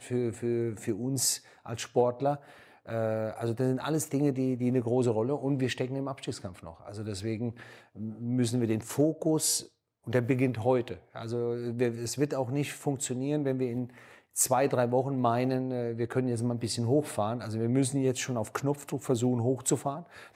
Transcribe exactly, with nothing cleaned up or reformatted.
für, für, für uns als Sportler. Also das sind alles Dinge, die, die eine große Rolle, und wir stecken im Abstiegskampf noch. Also deswegen müssen wir den Fokus, und der beginnt heute. Also wir, es wird auch nicht funktionieren, wenn wir in zwei, drei Wochen meinen, wir können jetzt mal ein bisschen hochfahren. Also wir müssen jetzt schon auf Knopfdruck versuchen, hochzufahren.